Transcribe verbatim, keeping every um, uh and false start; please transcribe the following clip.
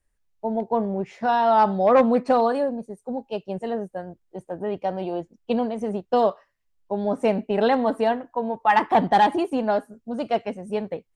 como con mucho amor o mucho odio, y me dice, es como que a quién se las están, estás dedicando. Y yo, es que no necesito como sentir la emoción como para cantar así, sino es música que se siente.